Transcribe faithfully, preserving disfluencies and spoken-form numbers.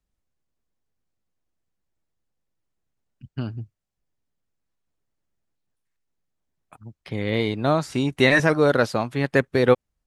Ujú. Ok, no, sí, tienes algo de razón, fíjate, pero